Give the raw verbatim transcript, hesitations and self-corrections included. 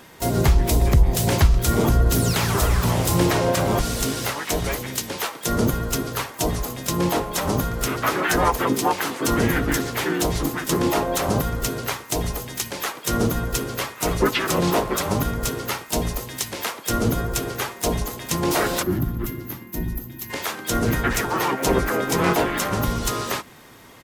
If you really want to know what I mean.